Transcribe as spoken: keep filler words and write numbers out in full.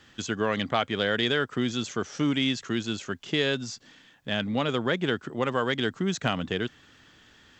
are growing in popularity. There are cruises for foodies, cruises for kids, and one of the regular, one of our regular cruise commentators,